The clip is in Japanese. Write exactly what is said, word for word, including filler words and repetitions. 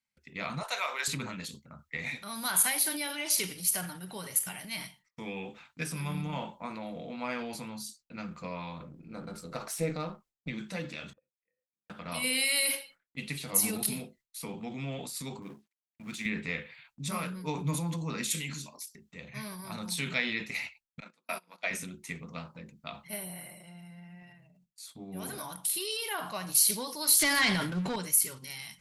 いや、あなたがアグレッシブなんでしょってなって。うんまあ、最初にアグレッシブにしたのは向こうですからね。そう。で、そのまんうん。ま、あの、お前をその、なんか、なんなんですか、学生がに訴えてやる。だから、ええ行ってきたからもう強気。僕も、そう、僕もすごくブチ切れて、じゃあ、うんうん。お望むところで一緒に行くぞっつって言って、うんうんあの、仲うんうん。介入れて、なんとか和解するっていうことがあったりとか、へえ。いや、でもそう、明らかに仕事してないのは向こうですよね。